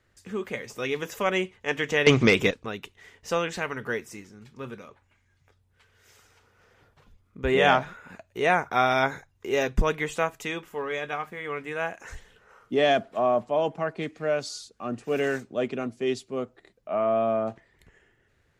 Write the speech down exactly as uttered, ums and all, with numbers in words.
who cares? Like, if it's funny, entertaining, make it. Like, Celtics having a great season. Live it up. But yeah, yeah, yeah, uh, yeah. Plug your stuff too before we end off here. You want to do that? Yeah. Uh, follow Parquet Press on Twitter. Like it on Facebook. Uh,